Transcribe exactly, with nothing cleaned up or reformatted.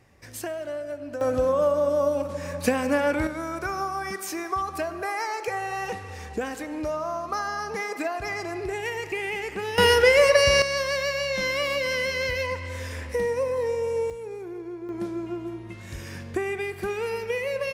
사랑한다고 단 하루도 잊지 못한 내게 아직 너만 기다리는 내게 고민해.